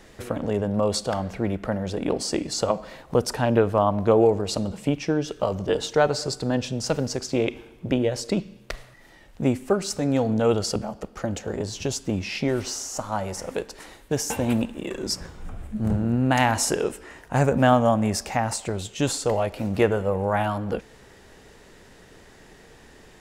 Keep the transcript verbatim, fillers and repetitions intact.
differently than most um, three D printers that you'll see. So let's kind of um, go over some of the features of this Stratasys Dimension seven sixty-eight B S T. The first thing you'll notice about the printer is just the sheer size of it. This thing is massive. I have it mounted on these casters just so I can get it around the